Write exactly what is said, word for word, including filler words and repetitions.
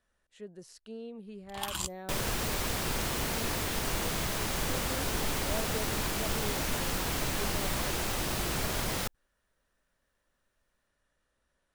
Should the scheme he had now